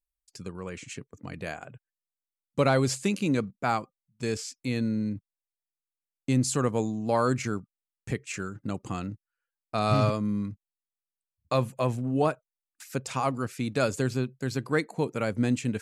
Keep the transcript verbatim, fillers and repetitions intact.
to the relationship with my dad. But I was thinking about this in in sort of a larger picture, no pun, um, hmm. of of what photography does. There's a there's a great quote that I've mentioned a